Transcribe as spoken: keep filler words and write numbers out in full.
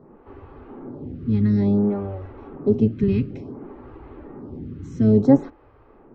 Yan na nga yung i-click. So, just